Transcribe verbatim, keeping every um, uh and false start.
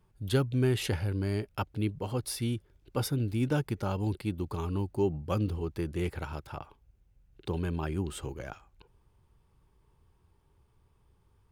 جب میں شہر میں اپنی بہت سی پسندیدہ کتابوں کی دکانوں کو بند ہوتے دیکھ رہا تھا تو میں مایوس ہو گیا۔